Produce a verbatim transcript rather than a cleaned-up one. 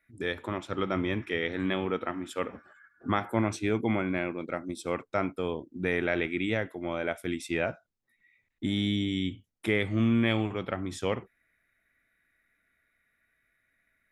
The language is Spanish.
debes conocerlo también, que es el neurotransmisor más conocido como el neurotransmisor tanto de la alegría como de la felicidad, y que es un neurotransmisor